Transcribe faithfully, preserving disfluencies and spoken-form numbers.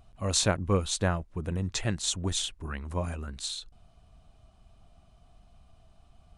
Arasat burst out with an intense whispering violence.